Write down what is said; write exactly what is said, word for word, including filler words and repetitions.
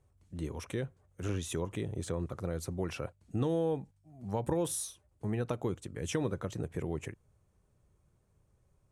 девушке, режиссерке, если вам так нравится больше. Но вопрос у меня такой к тебе. О чем эта картина в первую очередь?